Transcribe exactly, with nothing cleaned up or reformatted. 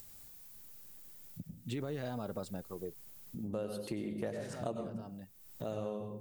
जी भाई, है हमारे पास माइक्रोवेव। बस ठीक है। अब हमने